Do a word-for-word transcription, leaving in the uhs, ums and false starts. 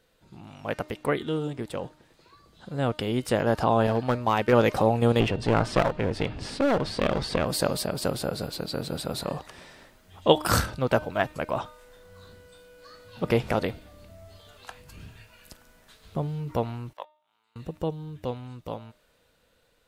唔係特別 great 咯，叫做呢有幾隻咧，睇下可唔可以賣俾我哋 Colonial Nation 先啊 ，sell 俾佢先 ，sell sell sell sell sell sell sell sell sell sell sell sell，ok no diplomat 唔係啩 ？OK 搞掂。嘣嘣嘣嘣嘣嘣。